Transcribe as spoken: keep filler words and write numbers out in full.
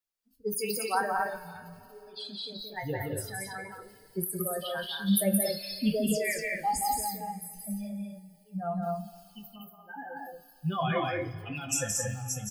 Because there's a lot of relationships that yeah, yeah. start out with physical attractions. Like, like you guys are best friends, and then, you know, you fall in love. No, I, I, I'm not saying, I'm not saying